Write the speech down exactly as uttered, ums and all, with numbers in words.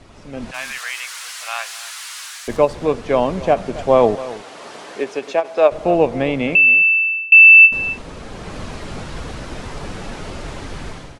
Daily reading for today. The Gospel of John, chapter twelve. It's a chapter full of meaning.